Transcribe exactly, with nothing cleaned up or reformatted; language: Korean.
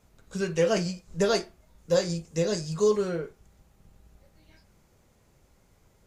근데 내가 이 내가 내가 이 내가 이거를